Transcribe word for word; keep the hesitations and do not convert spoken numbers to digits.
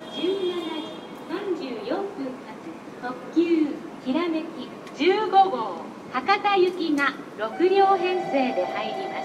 じゅうしちじさんじゅうよんぷん発特急ひらめきじゅうごごう博多行きがろくりょう編成で入ります。